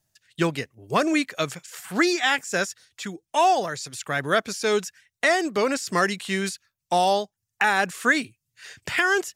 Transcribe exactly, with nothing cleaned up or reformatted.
you'll get one week of free access to all our subscriber episodes and bonus Smarty Qs, all ad-free. Parents,